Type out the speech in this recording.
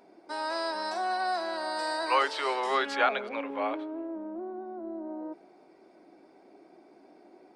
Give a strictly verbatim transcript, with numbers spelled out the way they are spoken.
Loyalty over royalty, y'all niggas know the vibes.